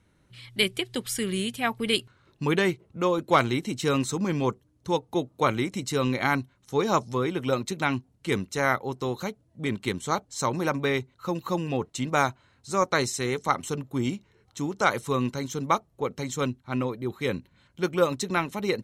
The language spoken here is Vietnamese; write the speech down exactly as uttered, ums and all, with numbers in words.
để tiếp tục xử lý theo quy định. Mới đây, đội quản lý thị trường số mười một thuộc Cục Quản lý Thị trường Nghệ An phối hợp với lực lượng chức năng kiểm tra ô tô khách biển kiểm soát sáu lăm B không không một chín ba do tài xế Phạm Xuân Quý, trú tại phường Thanh Xuân Bắc, quận Thanh Xuân, Hà Nội điều khiển. Lực lượng chức năng phát hiện